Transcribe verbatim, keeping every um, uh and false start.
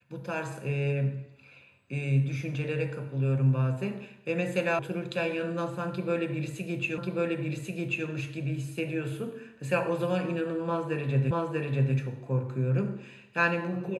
Bu tarz e, e, düşüncelere kapılıyorum bazen ve mesela otururken yanından sanki böyle birisi geçiyor, sanki böyle birisi geçiyormuş gibi hissediyorsun. Mesela o zaman inanılmaz derecede, inanılmaz derecede çok korkuyorum. Yani bu